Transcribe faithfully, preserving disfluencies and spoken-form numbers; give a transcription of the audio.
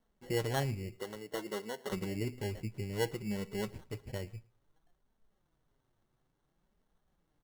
В Ирландии, там не так давно приобрели поучительный опыт миротворческой связи.